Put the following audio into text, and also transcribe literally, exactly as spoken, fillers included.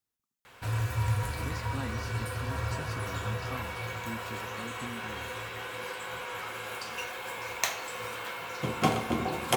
This place is inaccessible by car due to the open road.